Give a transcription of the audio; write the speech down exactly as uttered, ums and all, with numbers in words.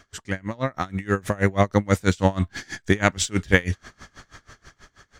Glenn Miller, and you're very welcome with us on the episode today.